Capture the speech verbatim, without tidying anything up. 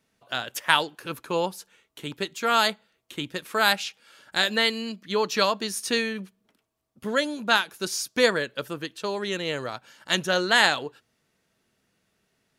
uh, talc, of course. Keep it dry, keep it fresh. And then your job is to bring back the spirit of the Victorian era and allow